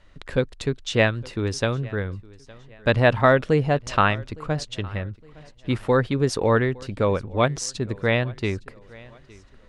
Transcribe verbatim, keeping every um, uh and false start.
Cook took Jem to his own room, but had hardly had time to question him before he was ordered to go at once to the Grand Duke.